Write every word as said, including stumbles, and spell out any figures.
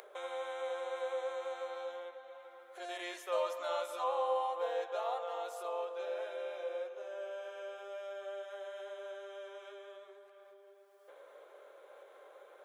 Hristos nazove da nas odene.